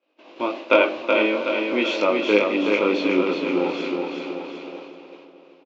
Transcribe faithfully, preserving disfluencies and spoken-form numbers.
What type, type, which subject interests you the most?